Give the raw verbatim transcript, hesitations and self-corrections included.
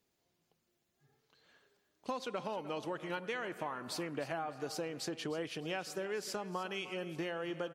Closer to home, those working on dairy farms seem to have the same situation. Yes, there is some money in dairy, but